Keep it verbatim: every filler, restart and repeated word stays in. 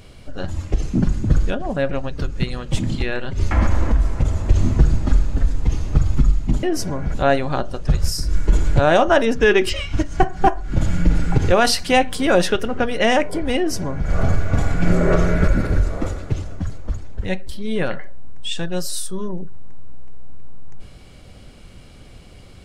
Eu não lembro muito bem onde que era. Mesmo? Ai, o rato atrás. Ah, é o nariz dele aqui. Eu acho que é aqui, eu acho que eu tô no caminho. É aqui mesmo. É aqui, ó. Chaga Sul.